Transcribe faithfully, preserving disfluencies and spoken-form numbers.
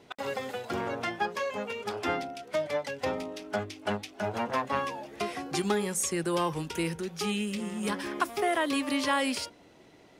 De manhã cedo ao romper do dia, a feira livre já está.